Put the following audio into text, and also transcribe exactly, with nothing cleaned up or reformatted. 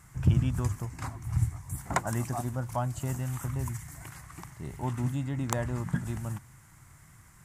खीरी दोस्तों अली तकरीबन पाँच छे दिन कड्ढे दी ते ओह दूजी जेह्ड़ी वैड है ओह तकरीबन